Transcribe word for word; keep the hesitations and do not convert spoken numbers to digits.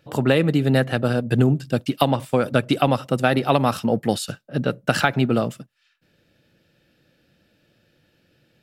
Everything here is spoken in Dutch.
problemen die we net hebben benoemd, dat, ik die allemaal voor, dat, ik die allemaal, dat wij die allemaal gaan oplossen. Dat, dat ga ik niet beloven.